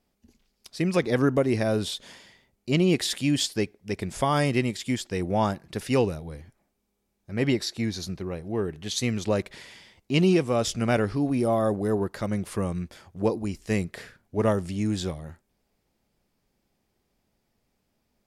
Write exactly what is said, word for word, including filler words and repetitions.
Seems like everybody has any excuse they, they can find, any excuse they want to feel that way. And maybe excuse isn't the right word. It just seems like any of us, no matter who we are, where we're coming from, what we think, what our views are,